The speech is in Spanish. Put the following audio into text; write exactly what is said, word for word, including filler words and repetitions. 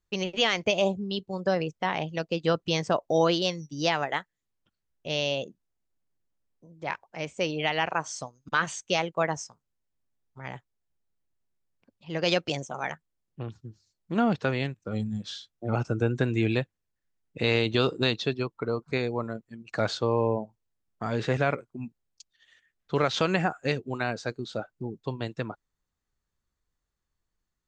Definitivamente es mi punto de vista, es lo que yo pienso hoy en día, ¿verdad? Eh, ya, es seguir a la razón, más que al corazón, ¿verdad? Es lo que yo pienso ahora. Ujú. No, está bien, está bien, es, es bastante entendible. Eh, yo, de hecho, yo creo que, bueno, en mi caso, a veces la, tu razón es, es una, esa que usas, tu, tu mente más.